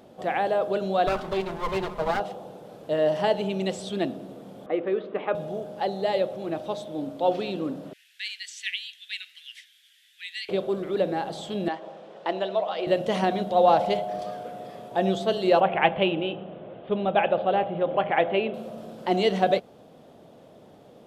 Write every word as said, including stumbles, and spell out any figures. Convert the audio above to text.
تعالى والموالاة بينه وبين الطواف آه هذه من السنن، أي فيستحب ألا يكون فصل طويل بين السعي وبين الطواف. ولذلك يقول العلماء السنة أن المرء إذا انتهى من طوافه أن يصلي ركعتين، ثم بعد صلاته الركعتين أن يذهب